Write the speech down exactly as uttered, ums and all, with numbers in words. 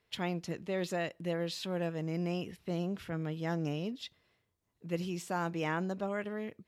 trying to, there's a, there's sort of an innate thing from a young age that he saw beyond the border,